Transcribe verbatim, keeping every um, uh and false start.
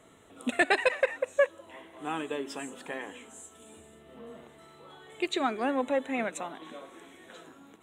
ninety days, same as cash. Get you one, Glenn. We'll pay payments on it.